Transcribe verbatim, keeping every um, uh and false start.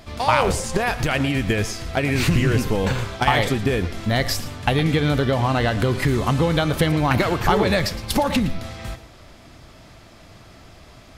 Oh. Wow, snap. Dude, I needed this. I needed a Beerus bowl. I actually right. did. Next. I didn't get another Gohan. I got Goku. I'm going down the family line. I got Riku. I went next. Sparky.